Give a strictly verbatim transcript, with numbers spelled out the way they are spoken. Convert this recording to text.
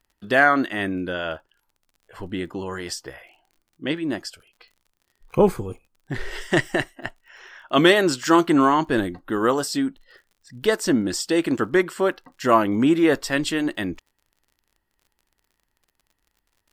down, and uh, it will be a glorious day. Maybe next week. Hopefully. A man's drunken romp in a gorilla suit gets him mistaken for Bigfoot, drawing media attention and